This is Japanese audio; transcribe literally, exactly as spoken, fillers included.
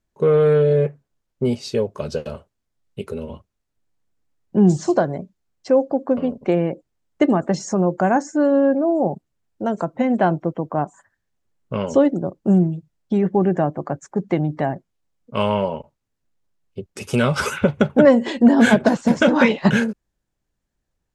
これにしようか、じゃあ、行くのは。うん、そうだね。彫刻見うん。て、でも私そのガラスの、なんかペンダントとか、うん。そういうの、うん、キーホルダーとか作ってみたい。ああ、的な ね、な、またさ、そうや。